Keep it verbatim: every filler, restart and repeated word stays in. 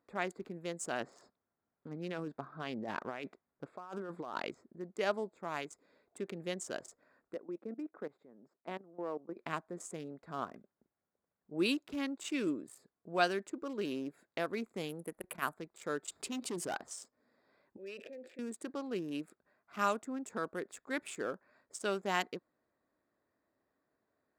tries to convince us, and you know who's behind that, right? The father of lies. The devil tries to convince us that we can be Christians and worldly at the same time. We can choose whether to believe everything that the Catholic Church teaches us. We can choose to believe how to interpret Scripture so that if